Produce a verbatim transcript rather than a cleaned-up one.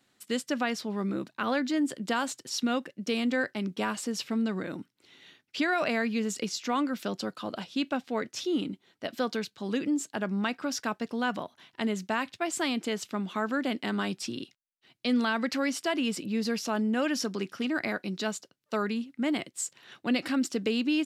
This device will remove allergens, dust, smoke, dander, and gases from the room. Puro Air uses a stronger filter called a HEPA fourteen that filters pollutants at a microscopic level and is backed by scientists from Harvard and M I T. In laboratory studies, users saw noticeably cleaner air in just thirty minutes. When it comes to babies,